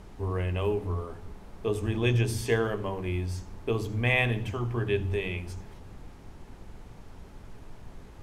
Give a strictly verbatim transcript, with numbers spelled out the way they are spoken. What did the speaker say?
and over, those religious ceremonies, those man-interpreted things.